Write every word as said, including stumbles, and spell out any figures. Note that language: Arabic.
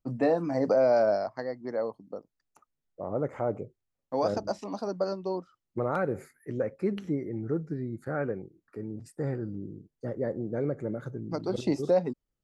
قدام هيبقى حاجه كبيره قوي، خد بالك. اقول لك حاجه. هو اخد آه، اصلا اخد البالون دور. ما انا عارف اللي اكد لي ان رودري فعلا كان يستاهل ال- يعني يعني لعلمك لما اخذ ما تقولش البالون دور. يستاهل.